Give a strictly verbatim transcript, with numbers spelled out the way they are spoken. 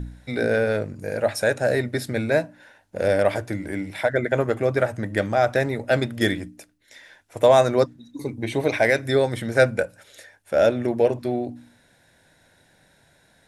آه، راح ساعتها قايل بسم الله. آه، راحت ال- الحاجه اللي كانوا بياكلوها دي راحت متجمعه تاني وقامت جريت. فطبعا الواد بيشوف بيشوف الحاجات دي هو مش مصدق. فقال له برضو